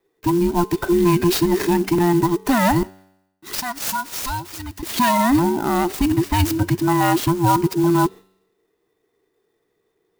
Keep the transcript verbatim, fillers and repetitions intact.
לראות הקולגה שלכם כנראה אותה. עכשיו סוף סוף זה מתאפשר לנו, או אפילו בפייסבוק התמלא השבוע בתמונות